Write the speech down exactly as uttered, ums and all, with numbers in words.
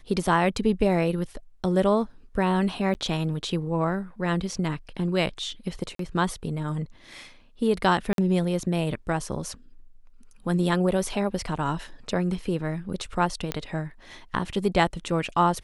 He desired to be buried with a little brown hair chain which he wore round his neck, and which, if the truth must be known, he had got from Amelia's maid at Brussels. When the young widow's hair was cut off, during the fever which prostrated her, after the death of George Osborne,